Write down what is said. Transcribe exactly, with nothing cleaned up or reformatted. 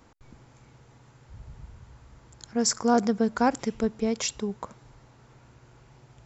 раскладывай карты по пять штук